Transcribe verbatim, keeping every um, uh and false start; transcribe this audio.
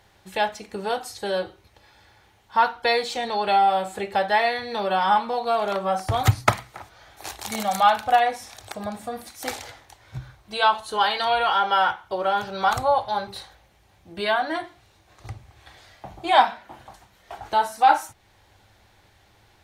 fertig gewürzt für Hackbällchen oder Frikadellen oder Hamburger oder was sonst. Die Normalpreis fünfundfünfzig. Die auch zu ein Euro, einmal Orangenmango und Birne. Ja, das war's.